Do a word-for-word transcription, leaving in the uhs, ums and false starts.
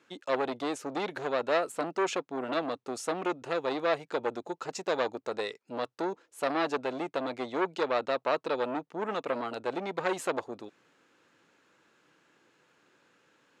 ಅವರಿಗೆ ಸುದೀರ್ಘವಾದ, ಸಂತೋಷಪೂರ್ಣ ಮತ್ತು ಸಮೃದ್ಧ ವೈವಾಹಿಕ ಬದುಕು ಖಚಿತವಾಗುತ್ತದೆ ಮತ್ತು ಸಮಾಜದಲ್ಲಿ ತಮಗೆ ಯೋಗ್ಯವಾದ ಪಾತ್ರವನ್ನು ಪೂರ್ಣ ಪ್ರಮಾಣದಲ್ಲಿ ನಿಭಾಯಿಸಬಹುದು.